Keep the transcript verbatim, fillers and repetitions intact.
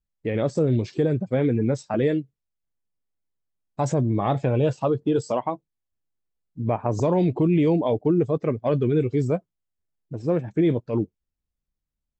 يعني اصلا المشكله انت فاهم ان الناس حاليا حسب ما عارف، انا ليا اصحابي كتير الصراحه بحذرهم كل يوم او كل فتره من حوار الدومين الرخيص ده، بس هم مش عارفين يبطلوه.